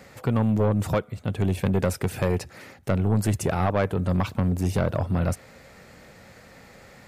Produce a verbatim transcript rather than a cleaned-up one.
aufgenommen worden. Freut mich natürlich, wenn dir das gefällt. Dann lohnt sich die Arbeit und dann macht man mit Sicherheit auch mal das